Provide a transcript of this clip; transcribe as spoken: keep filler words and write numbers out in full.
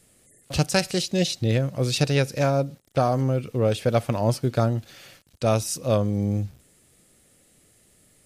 Tatsächlich nicht, nee. Also ich hätte jetzt eher damit, oder ich wäre davon ausgegangen, dass ähm,